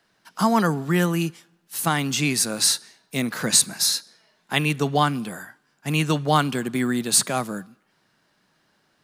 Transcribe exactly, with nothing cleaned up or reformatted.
I want to really find Jesus in Christmas. I need the wonder. I need the wonder to be rediscovered.